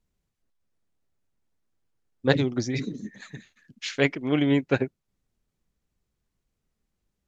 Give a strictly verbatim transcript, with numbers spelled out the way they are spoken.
ماني والجزئين. مش فاكر، بيقول لي مين طيب؟